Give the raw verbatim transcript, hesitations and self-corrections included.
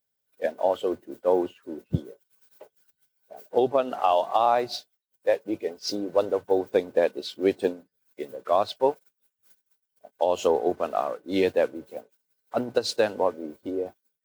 and also to those who hear. And open our eyes that we can see wonderful things that is written in the gospel. And also open our ear that we can understand what we hear